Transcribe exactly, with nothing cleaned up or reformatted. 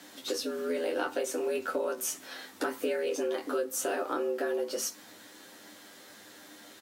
Just really lovely, some weird chords. My theory isn't that good, so I'm going to just